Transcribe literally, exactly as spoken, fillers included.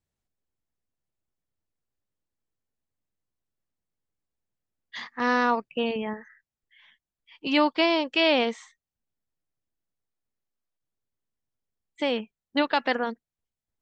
Ah, ok, ya. ¿Y yuca qué es? Sí, yuca, perdón.